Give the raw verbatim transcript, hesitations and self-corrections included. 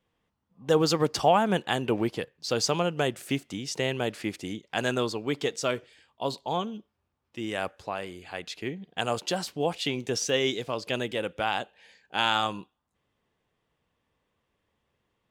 There was a retirement and a wicket. So someone had made fifty, Stan made fifty, and then there was a wicket. So I was on the uh, Play H Q, and I was just watching to see if I was going to get a bat. Um,